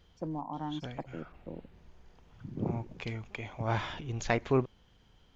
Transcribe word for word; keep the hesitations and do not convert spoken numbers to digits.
semua orang Saya. seperti itu. Oke, oke. Wah, insightful